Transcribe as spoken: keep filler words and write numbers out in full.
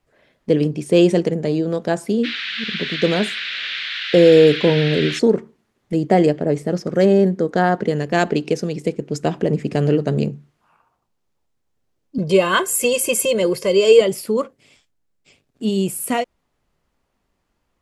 del veintiséis al treinta y uno casi, un poquito más, eh, con el sur de Italia para visitar Sorrento, Capri, Anacapri, que eso me dijiste que tú estabas planificándolo también. Ya, sí, sí, sí, me gustaría ir al sur y, ¿sabes?